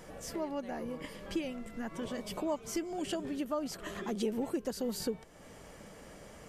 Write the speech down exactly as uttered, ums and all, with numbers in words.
Słowo daję. Piękna to rzecz. Chłopcy muszą być w wojsku, a dziewuchy to są super.